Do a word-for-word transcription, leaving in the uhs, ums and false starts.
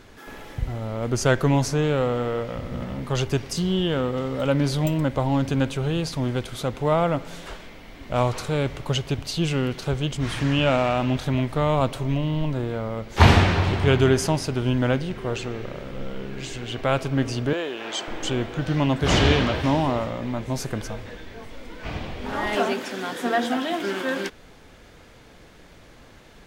Euh, ben ça a commencé euh, quand j'étais petit, euh, à la maison, mes parents étaient naturistes, on vivait tous à poil. Alors très, quand j'étais petit, je, très vite, je me suis mis à montrer mon corps à tout le monde. Et, euh, et puis l'adolescence, c'est devenu une maladie, quoi. Je n'ai pas arrêté de m'exhiber et je n'ai plus pu m'en empêcher. Et maintenant, euh, maintenant c'est comme ça. Ouais, exactement. Ça va changer un petit peu.